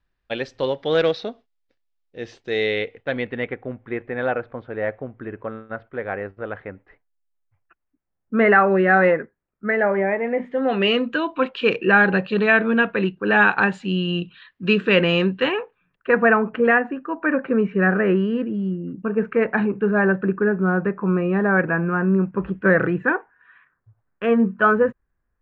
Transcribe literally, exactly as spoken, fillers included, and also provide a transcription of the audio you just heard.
Él es todopoderoso, este, también tiene que cumplir, tiene la responsabilidad de cumplir con las plegarias de la gente. Me la voy a ver, me la voy a ver en este momento porque la verdad quería darme una película así diferente, que fuera un clásico, pero que me hiciera reír y porque es que, ay, tú sabes, las películas nuevas de comedia, la verdad, no dan ni un poquito de risa. Entonces,